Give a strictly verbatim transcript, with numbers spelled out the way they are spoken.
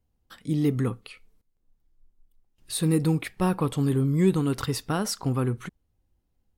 il les bloque. Ce n'est donc pas quand on est le mieux dans notre espace qu'on va le plus